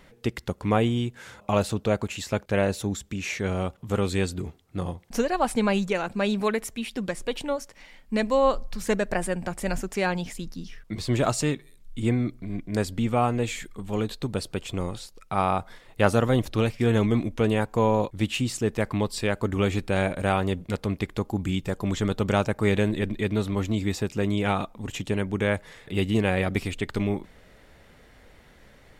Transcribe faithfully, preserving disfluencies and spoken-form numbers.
TikTok mají, ale jsou to jako čísla, které jsou spíš v rozjezdu. No. Co teda vlastně mají dělat? Mají volit spíš tu bezpečnost nebo tu sebeprezentaci na sociálních sítích? Myslím, že asi jim nezbývá, než volit tu bezpečnost a já zároveň v tuhle chvíli neumím úplně jako vyčíslit, jak moc je jako důležité reálně na tom TikToku být, jako můžeme to brát jako jeden, jedno z možných vysvětlení a určitě nebude jediné. Já bych ještě k tomu